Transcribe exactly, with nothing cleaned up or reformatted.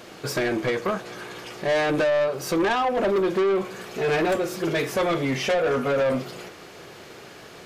the sandpaper. And uh, so now what I'm going to do, and I know this is going to make some of you shudder, but um,